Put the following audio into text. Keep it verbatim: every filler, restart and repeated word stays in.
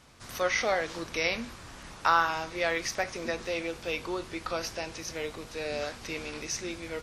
For sure a good game. Uh, we are expecting that they will play good because Twente is a very good uh, team in this league. We were